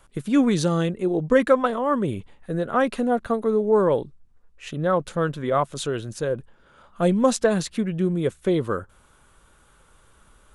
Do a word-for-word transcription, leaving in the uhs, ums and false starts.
If you resign, it will break up my army, and then I cannot conquer the world." She now turned to the officers and said, "I must ask you to do me a favor.